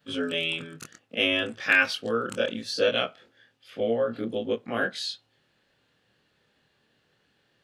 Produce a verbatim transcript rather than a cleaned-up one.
username and password that you set up for Google Bookmarks.